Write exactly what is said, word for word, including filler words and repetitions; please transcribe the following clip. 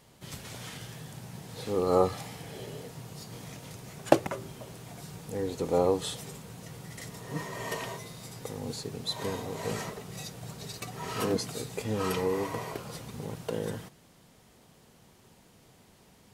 So, uh, there's the valves. Probably see them spin a little bit. There's the cam lobe right there.